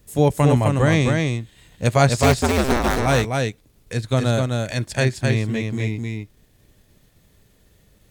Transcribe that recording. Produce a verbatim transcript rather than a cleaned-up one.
forefront of my brain, brain if I if see something I like, like it's gonna, it's gonna entice me and make me, me